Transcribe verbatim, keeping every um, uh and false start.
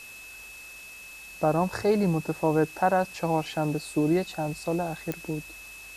برام خیلی متفاوت‌تر از چهارشنبه سوری چند سال اخیر بود.